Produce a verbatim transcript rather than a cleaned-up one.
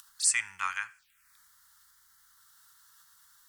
syndare.